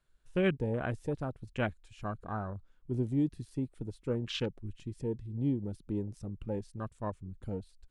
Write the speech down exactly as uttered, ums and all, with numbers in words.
Third day I set out with Jack to Shark Isle, with a view to seek for the strange ship which he said he knew must be in some place not far from the coast.